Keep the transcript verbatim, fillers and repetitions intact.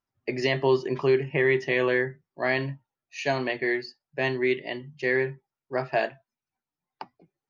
Examples include Harry Taylor, Ryan Schoenmakers, Ben Reed and Jared Roughead.